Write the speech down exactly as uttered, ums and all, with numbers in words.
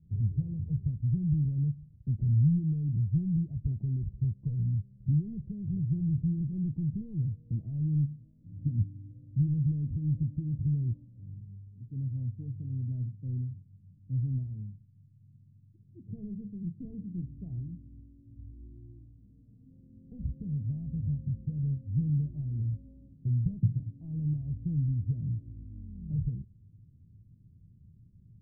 Toevallig ook wat zombie-renners en kon hiermee de zombie-apocalypse voorkomen. De jongens kregen het zombievirus onder controle. En Arjen, ja, die was nooit geïnfecteerd geweest. We kunnen gewoon voorstellingen blijven spelen, maar zonder Arjen. Het is gewoon alsof er een klootjes op staan. Op sterk water gaat hij verder zonder Arjen. Omdat ze allemaal zombies zijn. Oké. Okay.